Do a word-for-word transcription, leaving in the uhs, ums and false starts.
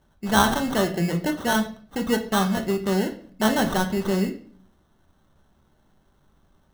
Giá xăng dầu từ những quốc gia phụ thuộc vào hai yếu tố, đó là giá thế giới